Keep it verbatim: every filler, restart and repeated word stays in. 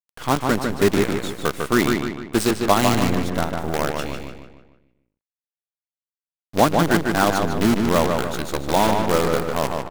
Conference videos for free. Visit bioneers dot org. one hundred thousand new growers is a long road of hope.